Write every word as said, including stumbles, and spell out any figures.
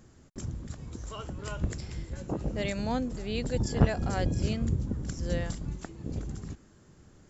ремонт двигателя один з